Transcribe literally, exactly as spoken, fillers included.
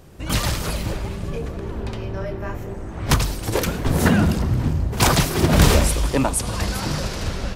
Die neuen Waffen. Er ist doch immer so einfach.